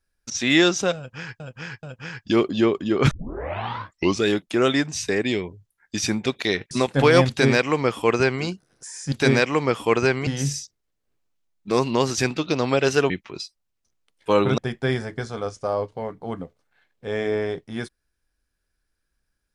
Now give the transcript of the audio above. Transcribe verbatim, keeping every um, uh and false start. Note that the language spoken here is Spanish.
Sí, o sea, yo, yo, yo, o sea, yo quiero a alguien serio y siento que no puede También te, obtener lo mejor de mí, sí te, tener lo mejor de mí. sí, s- No, no, sé, siento que no merece lo mí, pues, por pero alguna. te, te dice que solo ha estado con uno. Eh, y